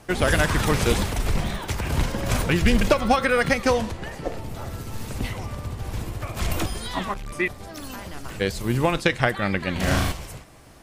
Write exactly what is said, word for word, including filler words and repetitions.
So I can actually push this. But he's being double pocketed. I can't kill him. Okay, so we want to take high ground again here.